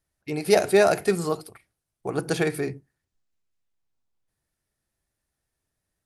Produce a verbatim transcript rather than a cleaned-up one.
يعني فيها فيها اكتيفيتيز اكتر، ولا انت شايف ايه؟